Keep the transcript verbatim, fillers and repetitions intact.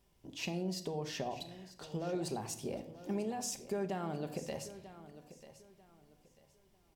Chain store shops closed last year. I mean, let's go down and look at this.